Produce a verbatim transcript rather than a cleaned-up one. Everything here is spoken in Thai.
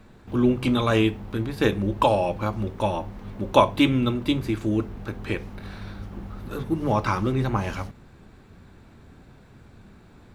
คุณลุงกินอะไรเป็นพิเศษหมูกรอบครับหมูกรอบหมูกรอบจิ้มน้ำจิ้มซีฟู้ดเผ็ดๆคุณหมอถามเรื่องนี้ทำไมครับ